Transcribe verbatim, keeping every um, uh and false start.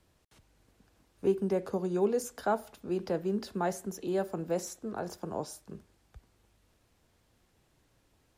Wegen der Corioliskraft weht der Wind meistens eher von Westen als von Osten.